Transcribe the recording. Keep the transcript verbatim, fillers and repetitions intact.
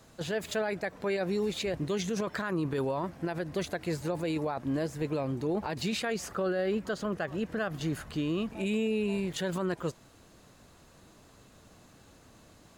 Że wczoraj tak pojawiły się, dość dużo kani było, nawet dość takie zdrowe i ładne z wyglądu, a dzisiaj z kolei to są tak i prawdziwki, i czerwone kozy.